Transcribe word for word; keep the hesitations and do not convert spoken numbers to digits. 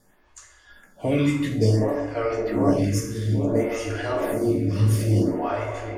Only to bed, early to rise makes you healthy, wealthy, and wise.